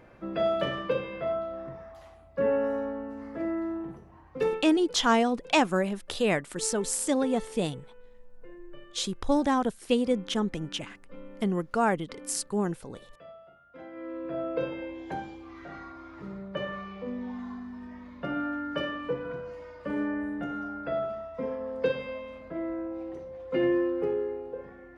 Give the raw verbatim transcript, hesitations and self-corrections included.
Any child ever have cared for so silly a thing? She pulled out a faded jumping jack and regarded it scornfully.